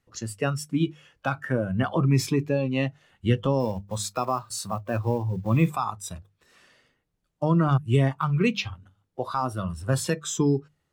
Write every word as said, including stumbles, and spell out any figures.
křesťanství, tak neodmyslitelně je to postava svatého Bonifáce. On je Angličan, pocházel z Wessexu,